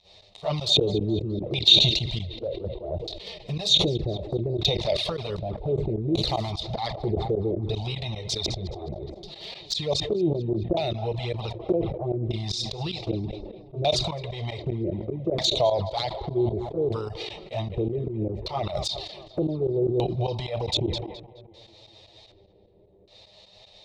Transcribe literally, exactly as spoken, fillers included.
from the server using an H T T P GET request. In this screencast, we're going to take that further by posting new comments back to the server and deleting existing comments. So you'll see when we're done, we'll be able to click on these delete links, and that's going to be making an regex call back to the server and deleting those comments. Similarly, we'll, we'll be able to